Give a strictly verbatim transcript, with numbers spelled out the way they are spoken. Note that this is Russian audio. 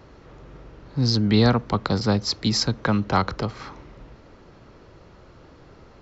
сбер показать список контактов